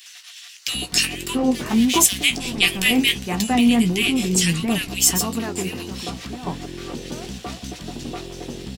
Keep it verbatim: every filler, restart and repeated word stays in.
또 감곡부분에서는 양발면, 양발면 모두 누르는데 작업을 하고 있는 거고요.